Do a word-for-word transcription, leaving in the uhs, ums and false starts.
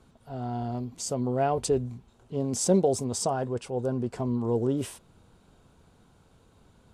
um, some routed in symbols on the side, which will then become relief